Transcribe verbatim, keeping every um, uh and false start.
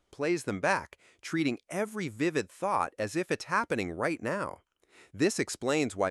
plays them back, treating every vivid thought as if it's happening right now. This explains why